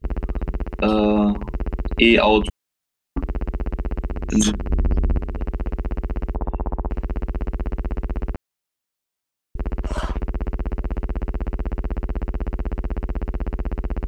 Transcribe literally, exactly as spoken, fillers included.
Äh, E-Auto.